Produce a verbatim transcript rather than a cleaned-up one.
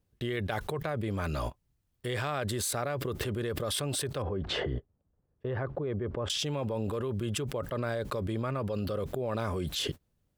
ଟିଏ ଡାକୋଟା ବିମାନ। ଏହା ଆଜି ସାରା ପୃଥିବୀରେ ପ୍ରଶଂସିତ ହୋଇଛି। ଏହାକୁ ଏବେ ପଶ୍ଚିମବଙ୍ଗରୁ ବିଜୁ ପଟ୍ଟନାୟକ ବିମାନ ବନ୍ଦରକୁ ଅଣାହୋଇଛି।